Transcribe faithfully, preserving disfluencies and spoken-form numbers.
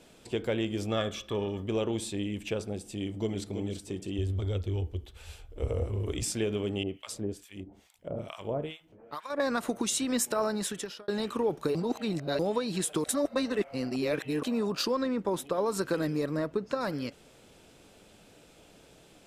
Все коллеги знают, что в Беларуси и, в частности, в Гомельском университете есть богатый опыт исследований последствий аварий. Аварія на Фукусімі стала несуцяшальнай кропкай. Новай гісторыйскімі вучонымі паўстала заканамернае пытанне.